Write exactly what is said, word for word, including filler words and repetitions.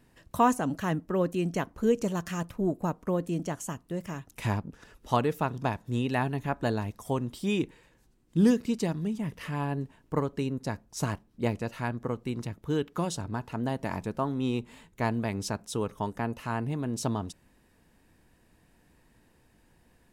ข้อสำคัญโปรตีนจากพืชจะราคาถูกกว่าโปรตีนจากสัตว์ด้วยค่ะครับพอได้ฟังแบบนี้แล้วนะครับหลายๆคนที่เลือกที่จะไม่อยากทานโปรตีนจากสัตว์อยากจะทานโปรตีนจากพืชก็สามารถทำได้แต่อาจจะต้องมีการแบ่งสัดส่วนของการทานให้มันสม่ำ